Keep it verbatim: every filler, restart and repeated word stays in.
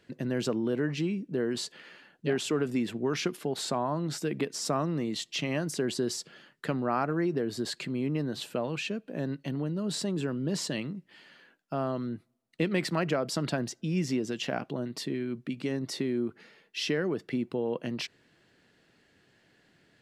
And there's a liturgy. There's there's yeah. sort of these worshipful songs that get sung, these chants. There's this camaraderie. There's this communion, this fellowship. And and when those things are missing, um, it makes my job sometimes easy as a chaplain to begin to share with people and